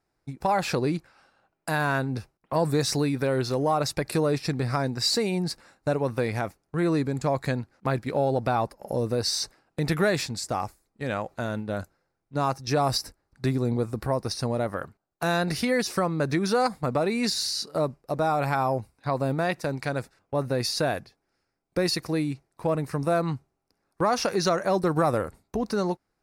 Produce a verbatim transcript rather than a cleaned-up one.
partially, and obviously there's a lot of speculation behind the scenes that what they have really been talking might be all about all this integration stuff, you know, and uh, not just dealing with the protests and whatever. And here's from Meduza, my buddies, uh, about how, how they met and kind of what they said. Basically, quoting from them, Russia is our elder brother. Putin and